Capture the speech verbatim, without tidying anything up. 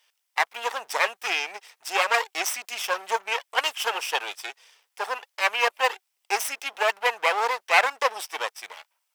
আপনি যখন জানতেন যে আমার এসিটি সংযোগ নিয়ে অনেক সমস্যা রয়েছে, তখন আমি আপনার এসিটি ব্রডব্যান্ড ব্যবহারের কারণটা বুঝতে পারছি না।